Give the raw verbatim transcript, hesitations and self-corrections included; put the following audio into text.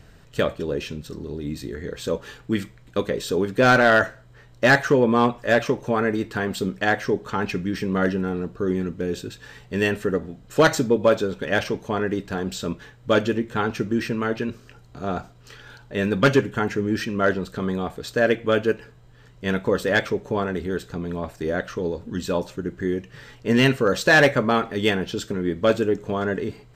calculations a little easier here. So we've okay, so we've got our actual amount, actual quantity times some actual contribution margin on a per unit basis, and then for the flexible budget, actual quantity times some budgeted contribution margin, uh, and the budgeted contribution margin is coming off a static budget, and of course the actual quantity here is coming off the actual results for the period. And then for a static amount, again, it's just going to be a budgeted quantity